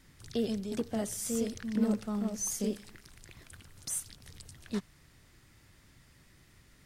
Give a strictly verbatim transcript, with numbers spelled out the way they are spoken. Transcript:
et dépasser nos pensées.